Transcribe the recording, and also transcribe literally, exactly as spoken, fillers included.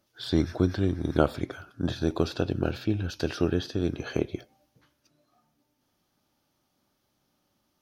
Se encuentran en África: desde Costa de Marfil hasta el sureste de Nigeria.